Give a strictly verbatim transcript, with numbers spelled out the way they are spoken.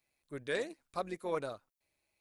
Good day, public order.